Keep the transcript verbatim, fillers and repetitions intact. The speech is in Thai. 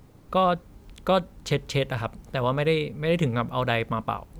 ก็ก็เช็ดเช็ดอะครับแต่ว่าไม่ได้ไม่ได้ถึงกับเอาไดมาเป่า